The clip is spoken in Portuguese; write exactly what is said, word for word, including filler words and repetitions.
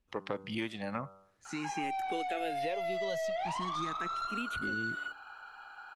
própria build, né, não? Sim, sim, aí tu colocava zero vírgula cinco por cento de ataque crítico. E...